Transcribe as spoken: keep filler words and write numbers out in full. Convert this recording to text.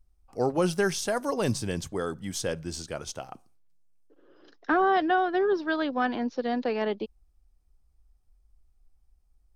Or was there several incidents where you said this has got to stop? Uh, no, there was really one incident. I got a